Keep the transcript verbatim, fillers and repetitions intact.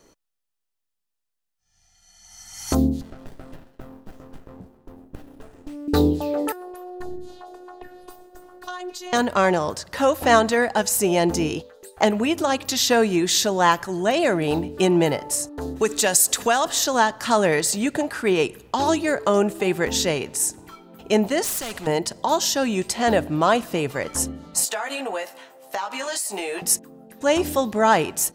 I'm Jan Arnold, co-founder of C N D, and we'd like to show you shellac layering in minutes. With just twelve shellac colors, you can create all your own favorite shades. In this segment, I'll show you ten of my favorites, starting with Fabulous Nudes, Playful Brights,